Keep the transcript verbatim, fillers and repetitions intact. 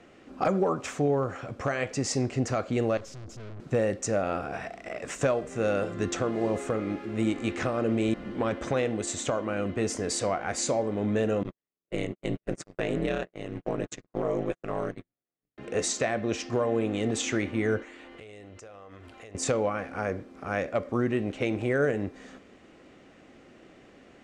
I worked for a practice in Kentucky in Lexington that uh, felt the, the turmoil from the economy. My plan was to start my own business, so I, I saw the momentum in, in Pennsylvania and wanted to grow with an already established growing industry here. And, um, and so I, I, I uprooted and came here, and